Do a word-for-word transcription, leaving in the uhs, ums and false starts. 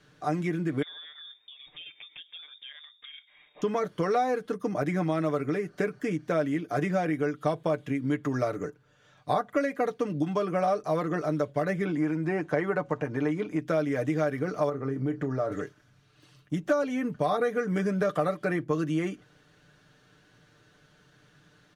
அங்கிருந்து சுமார் தொள்ளாயிரத்திற்கும் அதிகமானவர்களை தெற்கு இத்தாலியில் அதிகாரிகள் காப்பாற்றி மீட்டுள்ளார்கள். ஆட்களை கடத்தும் கும்பல்களால் அவர்கள் அந்த படகில் இருந்து கைவிடப்பட்ட நிலையில் இத்தாலிய அதிகாரிகள் அவர்களை மீட்டுள்ளார்கள். இத்தாலியின் பாறைகள் மிகுந்த கடற்கரை பகுதியை